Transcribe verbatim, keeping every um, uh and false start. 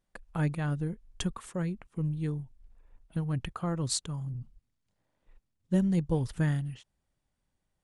I gather, took fright from you and went to Cardlestone. Then they both vanished.